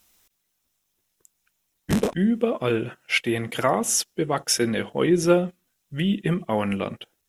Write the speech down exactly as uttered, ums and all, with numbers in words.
Überall stehen grasbewachsene Häuser wie im Auenland.